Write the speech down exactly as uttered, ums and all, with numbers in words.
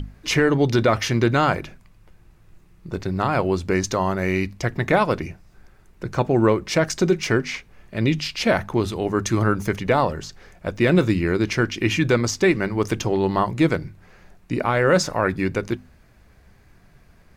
charitable deduction denied. The denial was based on a technicality. The couple wrote checks to the church, and each check was over two hundred fifty dollars. At the end of the year, the church issued them a statement with the total amount given. The I R S argued that the